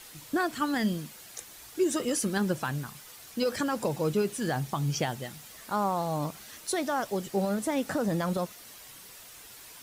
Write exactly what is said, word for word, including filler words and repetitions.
那他们例如说有什么样的烦恼？你有看到狗狗就会自然放下这样？哦，最大我我们在课程当中